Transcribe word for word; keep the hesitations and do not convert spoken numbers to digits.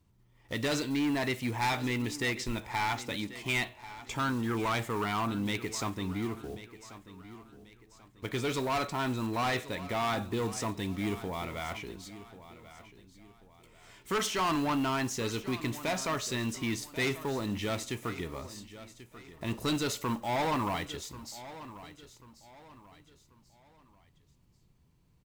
It doesn't mean that if you have made mistakes in the past that you can't turn your life around and make it something beautiful. Because there's a lot of times in life that God builds something beautiful out of ashes. First John one nine says, if we confess our sins, he is faithful and just to forgive us and cleanse us from all unrighteousness.